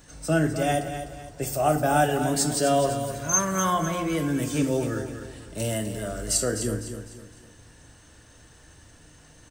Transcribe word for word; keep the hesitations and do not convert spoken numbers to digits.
Son or dad, they thought about it amongst themselves. Like, I don't know, maybe. And then they came over and uh, they started doing it.